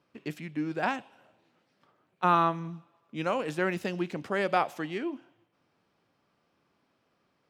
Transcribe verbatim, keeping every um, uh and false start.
if you do that. Um, you know, is there anything we can pray about for you?